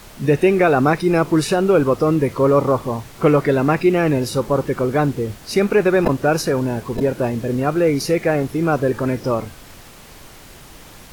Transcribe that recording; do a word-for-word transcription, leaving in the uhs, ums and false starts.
Detenga la máquina pulsando el botón de color rojo. Coloque la máquina en el soporte colgante. Siempre debe montarse una cubierta impermeable y seca encima del conector.